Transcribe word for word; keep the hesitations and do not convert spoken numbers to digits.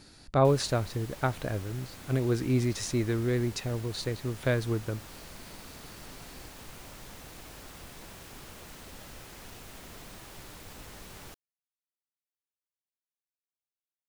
Bowers started after Evans, and it was easy to see the really terrible state of affairs with them.